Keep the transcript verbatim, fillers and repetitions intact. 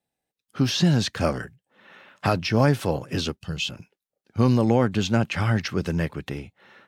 whose sin is covered. How joyful is a person whom the Lord does not charge with iniquity,